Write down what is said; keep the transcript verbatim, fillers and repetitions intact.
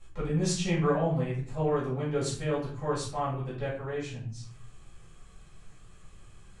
But in this chamber only, the color of the windows failed to correspond with the decorations.